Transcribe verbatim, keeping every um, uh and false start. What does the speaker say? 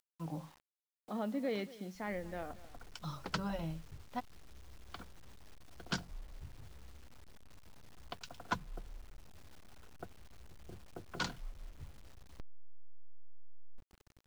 过。哦，那个也挺吓人的。哦，对。但